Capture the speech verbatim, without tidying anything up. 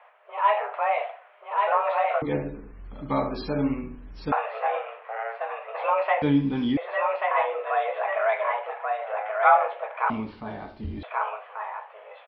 Yeah, I can play it. Yeah, I can play it. Get about the seven... seven, seven, seven as long as I... Then, then you... As long as I can play it like a regular. I can play it like a regular. But come with I have to use... Come with I have to use.